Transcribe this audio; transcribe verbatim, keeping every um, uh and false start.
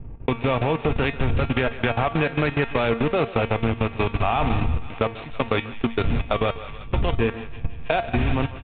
Unser Haus ist direkt in der Stadt. Wir, wir haben ja immer hier bei Riverside haben wir immer so einen Namen. Ich glaube, es ist von bei YouTube, aber okay. Ja, Mann.